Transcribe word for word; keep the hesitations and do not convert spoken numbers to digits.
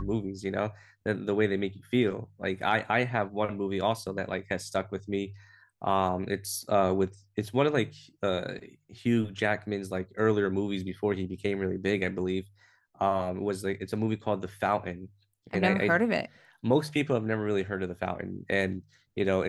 movies, you know, the, the way they make you feel. Like I I have one movie also that like has stuck with me. Um, it's uh with it's one of like uh Hugh Jackman's like earlier movies before he became really big, I believe. Um, it was like it's a movie called The Fountain, I've and never I, I heard of it. most people have never really heard of The Fountain, and you know